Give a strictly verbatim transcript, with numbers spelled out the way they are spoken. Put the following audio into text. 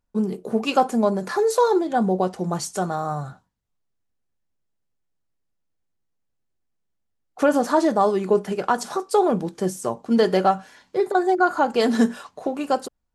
근데 고기 같은 거는 탄수화물이랑 먹어야 더 맛있잖아. 그래서 사실 나도 이거 되게 아직 확정을 못했어. 근데 내가 일단 생각하기에는 고기가